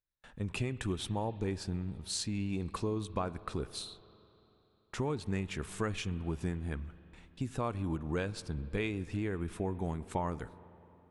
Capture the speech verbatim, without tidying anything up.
and came to a small basin of sea enclosed by the cliffs. Troy's nature freshened within him. He thought he would rest and bathe here before going farther.